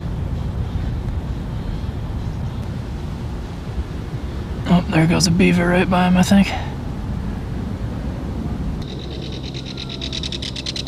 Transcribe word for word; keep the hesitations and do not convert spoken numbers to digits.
Oh, there goes a beaver right by him, I think.